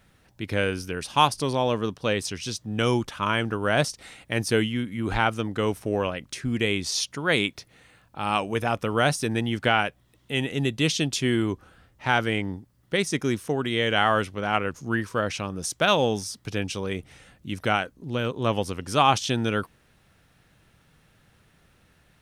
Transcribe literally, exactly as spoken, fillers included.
because there's hostels all over the place. There's just no time to rest. And so you you have them go for like two days straight uh, without the rest. And then you've got, in, in addition to having basically forty-eight hours without a refresh on the spells, potentially, you've got le- levels of exhaustion that are